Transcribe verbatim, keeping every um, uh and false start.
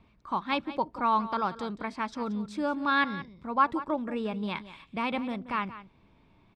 ขอให้ผู้ปกครองตลอดจนประชาชนเชื่อมั่นเพราะว่าทุกโรงเรียนเนี่ยได้ดำเนินการ